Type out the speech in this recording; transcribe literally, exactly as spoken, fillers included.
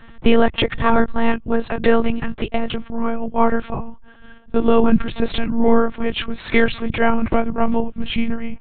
The electric power plant was a building at the edge of Royal Waterfall, the low and persistent roar of which was scarcely drowned by the rumble of machinery.